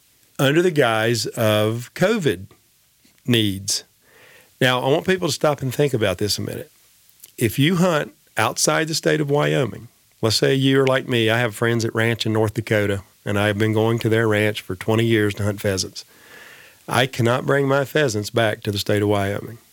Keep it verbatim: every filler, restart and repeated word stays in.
under the guise of COVID needs. Now, I want people to stop and think about this a minute. If you hunt outside the state of Wyoming, let's say you're like me, I have friends that ranch in North Dakota, and I've been going to their ranch for twenty years to hunt pheasants. I cannot bring my pheasants back to the state of Wyoming.